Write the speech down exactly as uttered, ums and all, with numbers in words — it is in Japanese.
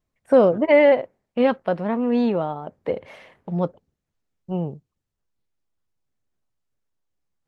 そう。で、えやっぱドラムいいわって思って。うん。